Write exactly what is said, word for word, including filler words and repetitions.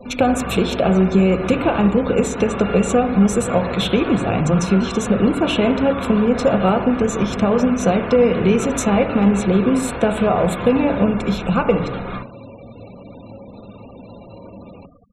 Bestandspflicht, also je dicker ein Buch ist, desto besser muss es auch geschrieben sein. Sonst finde ich das eine Unverschämtheit von mir zu erwarten, dass ich tausend Seiten Lesezeit meines Lebens dafür aufbringe und ich habe nicht.